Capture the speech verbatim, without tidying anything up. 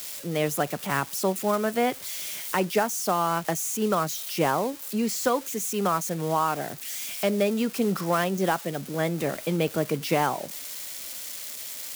and there's like a capsule form of it. I just saw a sea moss gel. You soak the sea moss in water, and then you can grind it up in a blender and make like a gel.